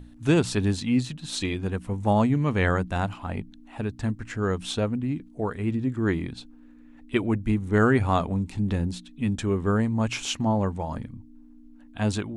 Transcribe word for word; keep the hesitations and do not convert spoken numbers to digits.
This, it is easy to see that if a volume of air at that height had a temperature of seventy or eighty degrees, it would be very hot when condensed into a very much smaller volume, as it